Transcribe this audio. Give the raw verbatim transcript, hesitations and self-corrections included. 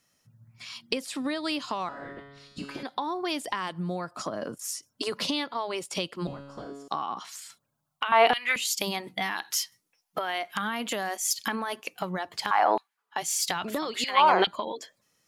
It's really hard. You can always add more clothes. You can't always take more clothes off. I understand that, but I just, I'm like a reptile. I stop no, functioning you are. in the cold.